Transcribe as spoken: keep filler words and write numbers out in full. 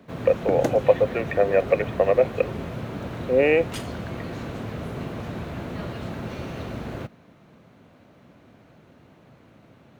Så hoppas att du kan hjälpa lyssnarna bättre. Mm.